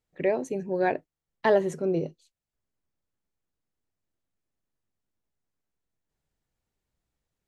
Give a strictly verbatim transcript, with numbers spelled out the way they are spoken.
creo, sin jugar a las escondidas.